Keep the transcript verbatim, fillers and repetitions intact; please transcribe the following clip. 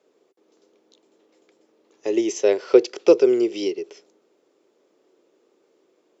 алиса хоть кто то мне верит